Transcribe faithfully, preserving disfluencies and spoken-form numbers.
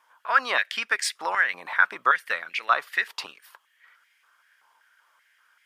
Anya, keep exploring, and happy birthday on July fifteenth.